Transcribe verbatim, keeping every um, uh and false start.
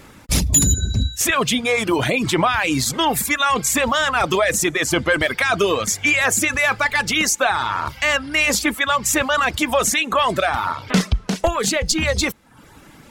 Seu dinheiro rende mais no final de semana do S D Supermercados e S D Atacadista. É neste final de semana que você encontra. Hoje é dia de